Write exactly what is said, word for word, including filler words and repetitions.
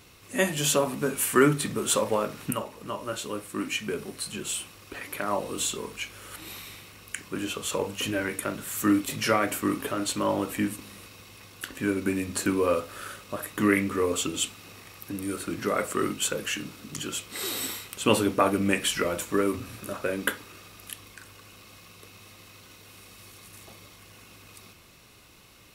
Yeah, just sort of a bit fruity, but sort of like not not necessarily fruits you'd be able to just pick out as such. But just a sort of generic kind of fruity, dried fruit kind of smell. If you've if you've ever been into uh, like a greengrocer's and you go through the dried fruit section, it just smells like a bag of mixed dried fruit, I think.